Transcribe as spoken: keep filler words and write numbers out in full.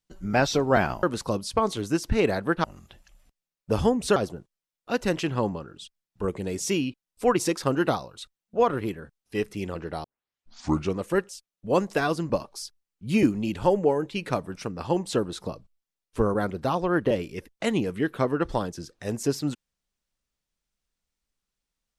Mess around. Service Club sponsors this paid advertisement. The home service. Attention homeowners. Broken A C, four thousand six hundred dollars. Water heater, fifteen hundred dollars. Fridge on the fritz, one thousand bucks. You need home warranty coverage from the Home Service Club for around a dollar a day if any of your covered appliances and systems